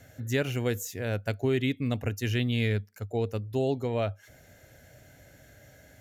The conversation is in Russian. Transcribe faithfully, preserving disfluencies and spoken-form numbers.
Поддерживать э, такой ритм на протяжении какого-то долгого